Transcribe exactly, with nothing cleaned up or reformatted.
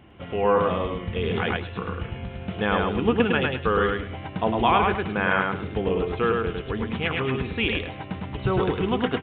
or of an iceberg. Now, when we look at an iceberg, a lot of its mass is below the surface where you can't really see it. So if we look at the